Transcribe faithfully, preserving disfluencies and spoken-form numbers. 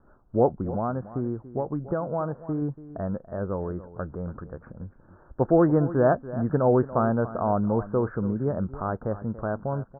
what we want to see, what we don't want to see, and as always, our game predictions. Before we get into that, you can always find us on most social media and podcasting platforms